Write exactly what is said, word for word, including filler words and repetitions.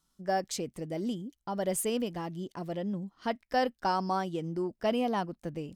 ಗ ಕ್ಷೇತ್ರದಲ್ಲಿ ಅವರ ಸೇವೆಗಾಗಿ ಅವರನ್ನು ಹಟ್ಕರ್ ಕಾ ಮಾ ಎಂದು ಕರೆಯಲಾಗುತ್ತದೆ.